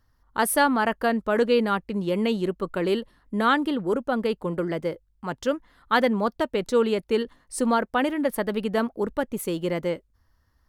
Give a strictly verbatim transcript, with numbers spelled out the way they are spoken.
அசாம்-அரக்கன் படுகை நாட்டின் எண்ணெய் இருப்புக்களில் நான்கில் ஒரு பங்கைக் கொண்டுள்ளது மற்றும் அதன் மொத்த பெட்ரோலியத்தில் சுமார் பன்னிரெண்டு சதவிகிதம் உற்பத்தி செய்கிறது.